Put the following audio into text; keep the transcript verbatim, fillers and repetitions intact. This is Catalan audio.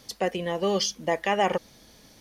patinadors de cada